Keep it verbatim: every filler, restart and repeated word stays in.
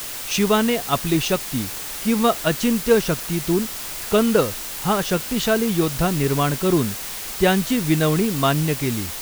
शिवाने आपली शक्ती किंवा अचिंत्य शक्तीतून स्कंद हा शक्तिशाली योद्धा निर्माण करून त्यांची विनवणी मान्य केली.